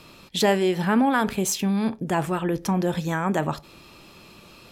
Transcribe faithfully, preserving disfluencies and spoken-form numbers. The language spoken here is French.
J'avais vraiment l'impression d'avoir le temps de rien, d'avoir